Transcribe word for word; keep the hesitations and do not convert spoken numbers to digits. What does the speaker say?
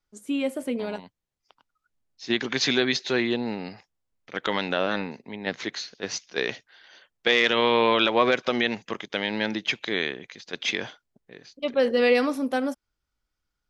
Sí, esa señora. Mm, sí, creo que sí lo he visto ahí en recomendada en mi Netflix, este, pero la voy a ver también porque también me han dicho que, que está chida. Sí, Este, pues deberíamos juntarnos